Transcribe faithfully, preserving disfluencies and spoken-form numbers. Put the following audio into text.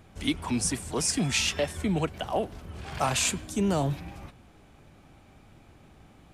Como se fosse um chefe mortal? Acho que não.